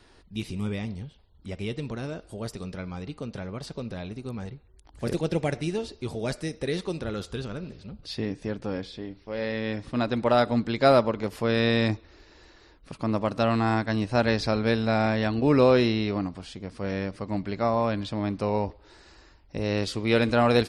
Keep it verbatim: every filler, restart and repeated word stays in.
diecinueve años, y aquella temporada jugaste contra el Madrid, contra el Barça, contra el Atlético de Madrid. Jugaste cuatro partidos y jugaste tres contra los tres grandes, ¿no? Sí, cierto es, sí. Fue, fue una temporada complicada porque fue pues cuando apartaron a Cañizares, Albelda y Angulo, y bueno, pues sí que fue, fue complicado. En ese momento eh, subió el entrenador del